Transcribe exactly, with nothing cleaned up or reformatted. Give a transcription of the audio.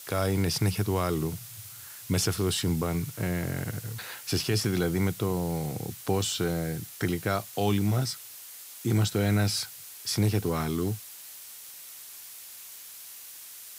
είναι συνέχεια του άλλου μέσα σε αυτό το σύμπαν, ε, σε σχέση δηλαδή με το πώς ε, τελικά όλοι μας είμαστε ο ένας συνέχεια του άλλου